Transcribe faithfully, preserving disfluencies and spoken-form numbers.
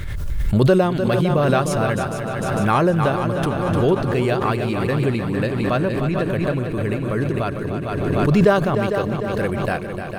முதலாம் மஹிபாலா சாரணா, நாலந்தா மற்றும் போத் கயா ஆகிய இடங்களில் உள்ள பல புனித கட்டமைப்புகளை பழுது பார்க்கவும் புதிதாக அமைக்கவும் உத்தரவிட்டார்.